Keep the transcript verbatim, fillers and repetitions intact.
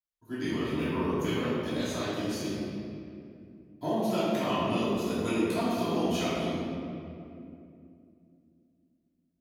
Redeemers Mineral and Filler, N S I K C. Homes dot com knows that when it comes to home shopping,